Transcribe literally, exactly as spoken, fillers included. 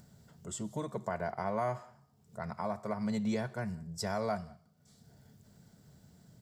Bersyukur kepada Allah karena Allah telah menyediakan jalan